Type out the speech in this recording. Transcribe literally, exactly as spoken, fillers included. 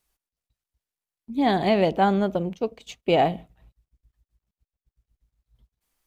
Ha, evet anladım. Çok küçük bir yer.